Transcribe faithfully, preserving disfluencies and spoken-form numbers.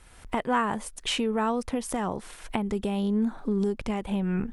At last she roused herself and again looked at him.